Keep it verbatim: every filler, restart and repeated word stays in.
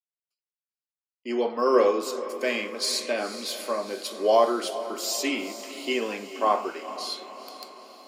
Iwamuro's fame stems from its water's perceived healing properties.